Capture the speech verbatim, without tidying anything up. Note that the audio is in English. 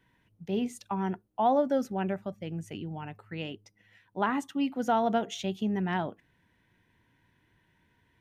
based on all of those wonderful things that you want to create. Last week was all about shaking them out.